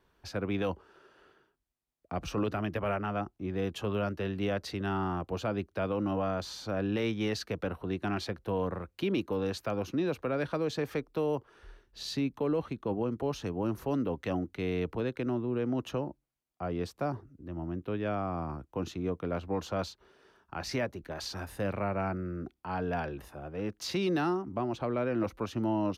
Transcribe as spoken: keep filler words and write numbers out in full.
Ha servido absolutamente para nada y de hecho durante el día China pues ha dictado nuevas leyes que perjudican al sector químico de Estados Unidos, pero ha dejado ese efecto psicológico, buen pose, buen fondo, que aunque puede que no dure mucho, ahí está. De momento ya consiguió que las bolsas asiáticas cerraran al alza. De China vamos a hablar en los próximos